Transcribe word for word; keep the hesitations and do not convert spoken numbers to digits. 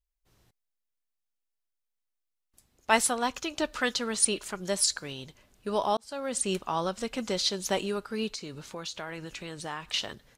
By selecting to print a receipt from this screen, you will also receive all of the conditions that you agreed to before starting the transaction.